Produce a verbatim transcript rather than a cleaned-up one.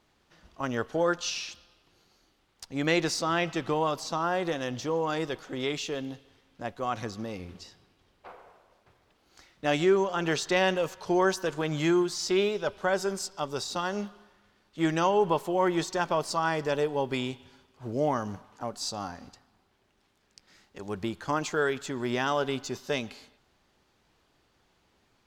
on your porch. You may decide to go outside and enjoy the creation that God has made. Now you understand, of course, that when you see the presence of the sun, you know before you step outside that it will be warm outside. It would be contrary to reality to think